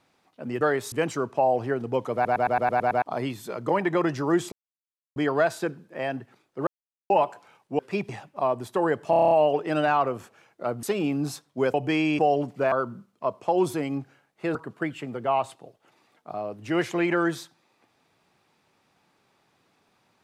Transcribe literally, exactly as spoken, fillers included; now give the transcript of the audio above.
and the various adventure of Paul here in the book of Acts. Uh, he's uh, going to go to Jerusalem, be arrested, and the rest of the book will peep uh, the story of Paul in and out of uh, scenes with will be people that are opposing his work of preaching the gospel. Uh, the Jewish leaders,